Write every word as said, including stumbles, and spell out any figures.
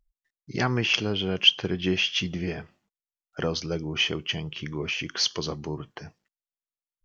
Ja myślę, że czterdzieści dwie. Rozległ się cienki głosik spoza burty.